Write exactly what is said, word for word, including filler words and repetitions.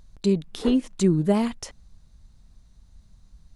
Did Keith do that?